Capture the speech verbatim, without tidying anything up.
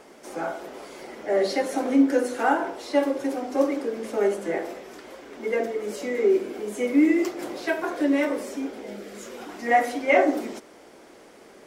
Euh, chère Sandrine Cosra, chers représentants des communes forestières, mesdames et messieurs les, les élus, chers partenaires aussi de la filière,